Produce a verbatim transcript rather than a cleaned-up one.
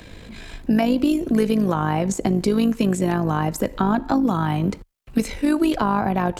Maybe living lives and doing things in our lives that aren't aligned with who we are at our